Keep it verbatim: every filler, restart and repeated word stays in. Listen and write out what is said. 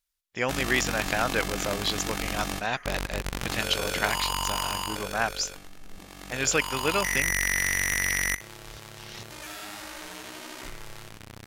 The only reason I found it was I was just looking on the map at, at potential attractions on, on Google Maps. And just like the little thing...